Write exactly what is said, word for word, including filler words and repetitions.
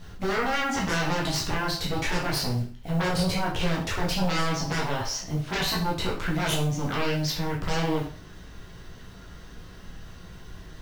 The aliens above are disposed to be troublesome, and went into a camp twenty miles above us, and forcibly took provisions and arms from a party of